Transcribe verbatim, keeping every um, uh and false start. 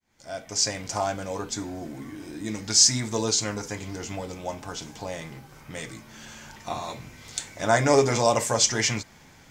at the same time in order to, you know, deceive the listener into thinking there's more than one person playing, maybe. Um, and I know that there's a lot of frustrations